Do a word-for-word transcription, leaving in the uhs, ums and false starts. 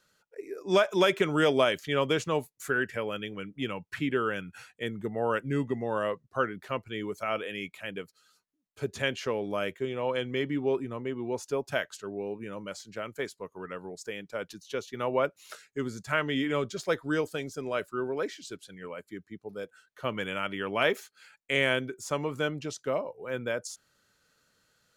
like in real life, you know, there's no fairy tale ending when, you know, Peter and, and Gamora, new Gamora parted company without any kind of potential, like, you know, and maybe we'll, you know, maybe we'll still text or we'll, you know, message on Facebook or whatever. We'll stay in touch. It's just, you know what, it was a time of, you know, just like real things in life, real relationships in your life. You have people that come in and out of your life and some of them just go. And that's,